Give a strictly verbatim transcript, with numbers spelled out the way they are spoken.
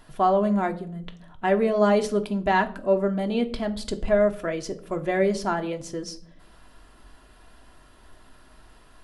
Following argument. I realize, looking back over many attempts to paraphrase it for various audiences,